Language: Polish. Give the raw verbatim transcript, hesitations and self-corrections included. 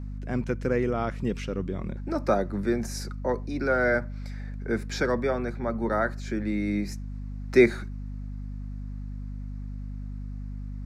em te trailach nieprzerobiony. No tak, więc o ile w przerobionych Magurach, czyli tych